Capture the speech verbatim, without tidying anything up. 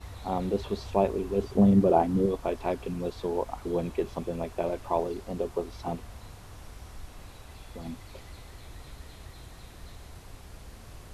Um, this was slightly whistling, but I knew if I typed in whistle, I wouldn't get something like that. I'd probably end up with a sound.